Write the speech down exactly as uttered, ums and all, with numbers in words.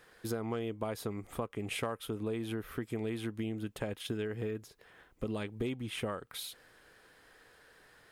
use that money to buy some fucking sharks with laser, freaking laser beams attached to their heads, but like baby sharks.